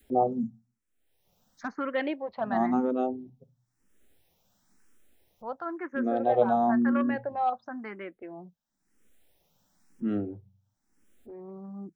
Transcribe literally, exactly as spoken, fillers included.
नाम। ससुर का नहीं पूछा मैंने। नाना का नाम। वो तो उनके ससुर नाना का का नाम था। नाम। चलो मैं तुम्हें ऑप्शन दे देती हूँ। हम्म। हम्म,